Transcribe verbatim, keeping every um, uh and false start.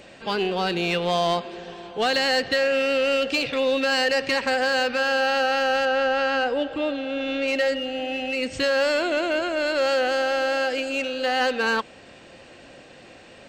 غليظا ولا تنكحوا ما نكح آباؤكم من النساء إلا ما